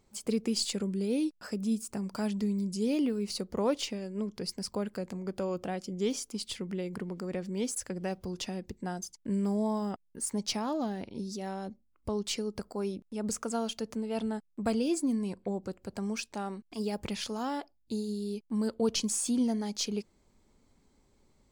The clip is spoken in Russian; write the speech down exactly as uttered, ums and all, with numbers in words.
эти три тысячи рублей, ходить там каждую неделю и все прочее, ну, то есть насколько я там готова тратить десять тысяч рублей, грубо говоря, в месяц, когда я получаю пятнадцать. Но сначала я получила такой, я бы сказала, что это, наверное, болезненный опыт, потому что я пришла, и мы очень сильно начали